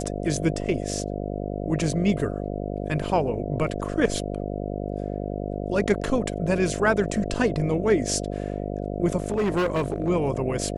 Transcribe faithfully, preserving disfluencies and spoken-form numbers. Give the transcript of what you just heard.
is the taste, which is meager and hollow but crisp, like a coat that is rather too tight in the waist, with a flavor of will-o'-the-wisp